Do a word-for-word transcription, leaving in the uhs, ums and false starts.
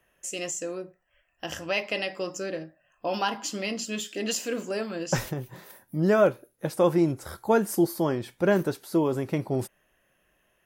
Sim, na saúde. A Rebeca na cultura. Ou Marcos Mendes nos pequenos problemas. Melhor, esta ouvinte recolhe soluções perante as pessoas em quem confia.